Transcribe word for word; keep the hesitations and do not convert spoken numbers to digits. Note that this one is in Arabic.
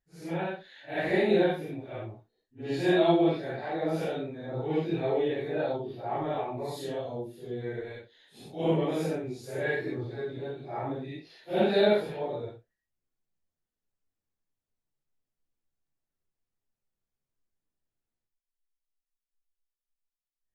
اسمها أغاني راب في المجتمع، مش زي الأول كانت حاجة مثلًا مجهولة الهوية كده أو بتتعمل على الناصية أو في في قُرب مثلًا السناتر والحاجات اللي كانت بتتعمل دي، فأنت إيه رأيك في الحوار ده؟